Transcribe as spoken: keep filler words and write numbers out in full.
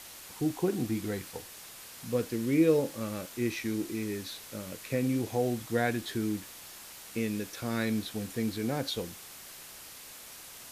who couldn't be grateful? But the real uh, issue is, uh, can you hold gratitude in the times when things are not so